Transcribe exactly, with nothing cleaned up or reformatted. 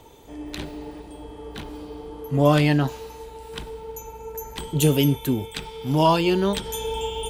Muoiono. Gioventù. Muoiono